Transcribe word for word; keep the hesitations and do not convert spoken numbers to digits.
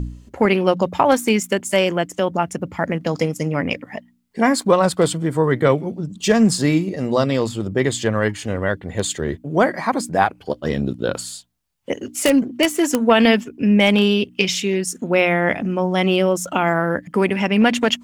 supporting local policies that say, let's build lots of apartment buildings in your neighborhood. Can I ask one last question before we go? Gen Z and millennials are the biggest generation in American history. Where, how does that play into this? So this is one of many issues where millennials are going to have a much, much